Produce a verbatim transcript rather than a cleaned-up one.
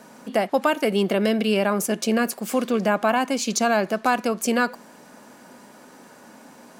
O parte dintre membrii erau însărcinați cu furtul de aparate și cealaltă parte obținea